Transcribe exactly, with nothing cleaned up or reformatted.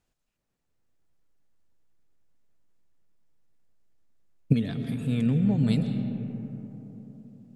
Mira, en un momento